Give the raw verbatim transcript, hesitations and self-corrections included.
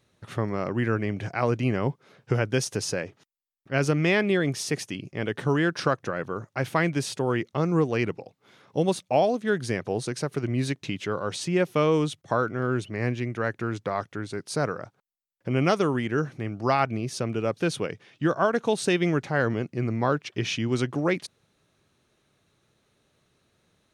from a reader named Aladino, who had this to say. As a man nearing sixty and a career truck driver, I find this story unrelatable. Almost all of your examples, except for the music teacher, are C F Os, partners, managing directors, doctors, et cetera. And another reader named Rodney summed it up this way. Your article Saving Retirement in the March issue was a great